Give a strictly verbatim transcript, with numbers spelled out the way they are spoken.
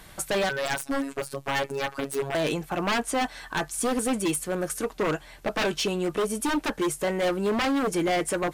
Постоянной основой выступает необходимая информация от всех задействованных структур. По поручению президента пристальное внимание уделяется вопросам